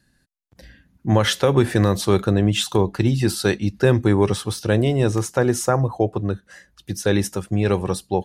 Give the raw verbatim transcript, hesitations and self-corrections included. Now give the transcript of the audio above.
Масштабы финансово-экономического кризиса и темпы его распространения застали самых опытных специалистов мира врасплох.